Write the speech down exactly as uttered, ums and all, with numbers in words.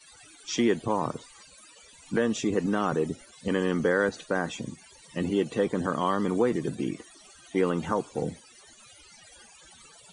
She had paused. Then she had nodded in an embarrassed fashion, and he had taken her arm and waited a beat, feeling helpful.